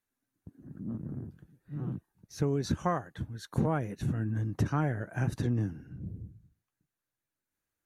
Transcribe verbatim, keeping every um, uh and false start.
So his heart was quiet for an entire afternoon.